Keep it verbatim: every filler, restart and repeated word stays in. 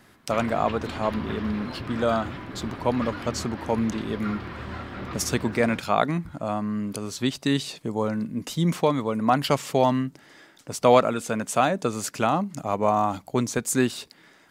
daran gearbeitet haben, eben Spieler zu bekommen und auf Platz zu bekommen, die eben das Trikot gerne tragen. Ähm, das ist wichtig. Wir wollen ein Team formen, wir wollen eine Mannschaft formen. Das dauert alles seine Zeit, das ist klar. Aber grundsätzlich